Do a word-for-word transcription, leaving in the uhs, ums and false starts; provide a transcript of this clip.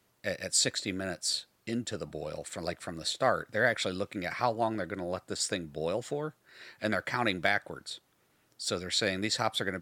at, at sixty minutes into the boil, from like from the start. They're actually looking at how long they're going to let this thing boil for, and they're counting backwards. So they're saying these hops are going to